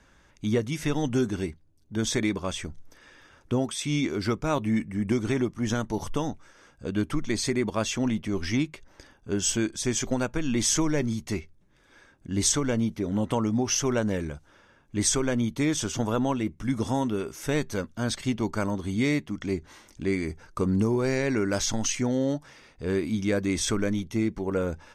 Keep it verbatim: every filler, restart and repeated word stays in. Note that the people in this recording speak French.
Il y a différents degrés de célébration. Donc si je pars du, du degré le plus important de toutes les célébrations liturgiques, c'est ce qu'on appelle les solennités. Les solennités, on entend le mot solennel. Les solennités, ce sont vraiment les plus grandes fêtes inscrites au calendrier, toutes les, les comme Noël, l'Ascension. Euh, il y a des solennités pour la,